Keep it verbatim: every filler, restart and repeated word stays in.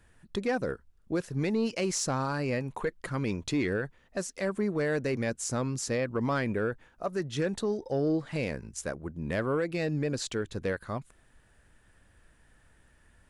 Together, with many a sigh and quick-coming tear, as everywhere they met some sad reminder of the gentle old hands that would never again minister to their comfort.